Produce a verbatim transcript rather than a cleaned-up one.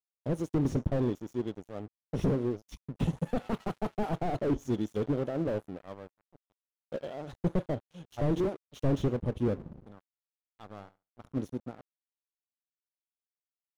Das ist ein bisschen peinlich, ich sehe dir das an. Ich sehe dich selten rot anlaufen, aber... Äh, Steinschere, Steinschere, Papier. Genau. Aber macht man das mit einer